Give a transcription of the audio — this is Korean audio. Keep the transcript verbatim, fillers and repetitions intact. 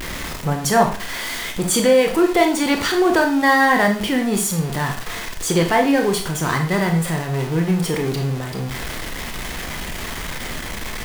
먼저 집에 꿀단지를 파묻었나 라는 표현이 있습니다. 집에 빨리 가고 싶어서 안다라는 사람을 놀림조로 이루는 말입니다.